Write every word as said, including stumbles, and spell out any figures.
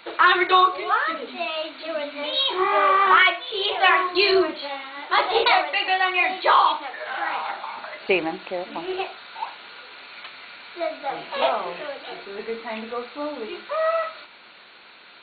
I'm a donkey. One day doing this. My teeth are huge. My teeth are bigger than your jaw. Steven, careful. This is a good time to go slowly.